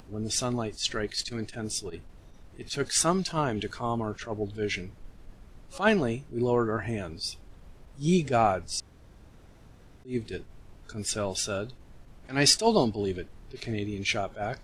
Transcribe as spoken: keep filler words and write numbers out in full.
when the sunlight strikes too intensely. It took some time to calm our troubled vision. Finally, we lowered our hands. Ye gods! Believed it, Conseil said. And I still don't believe it, the Canadian shot back.